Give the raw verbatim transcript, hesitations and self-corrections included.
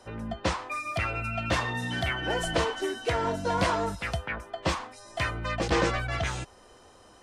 Let's go together.